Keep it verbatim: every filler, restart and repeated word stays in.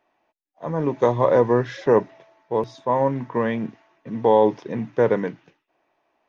A manuka, however shrub, was found growing in balls in Pyramid.